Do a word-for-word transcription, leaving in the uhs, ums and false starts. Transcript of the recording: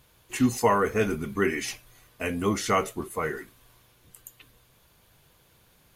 too far ahead of the British and no shots were fired.